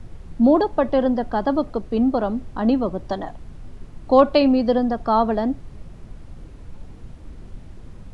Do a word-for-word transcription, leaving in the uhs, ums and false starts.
மூடப்பட்டிருந்த கதவுக்கு பின்புறம் அணிவகுத்தனர். கோட்டை மீதிருந்த காவலன்